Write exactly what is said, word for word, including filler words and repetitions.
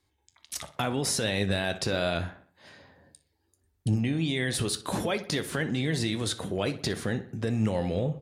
I will say that uh, New Year's was quite different. New Year's Eve was quite different than normal.